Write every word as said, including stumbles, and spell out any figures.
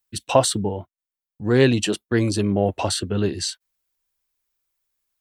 is possible really just brings in more possibilities.